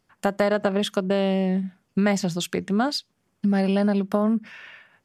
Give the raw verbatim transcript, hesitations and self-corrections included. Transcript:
Τα τέρατα βρίσκονται μέσα στο σπίτι μας. Η Μαριλένα λοιπόν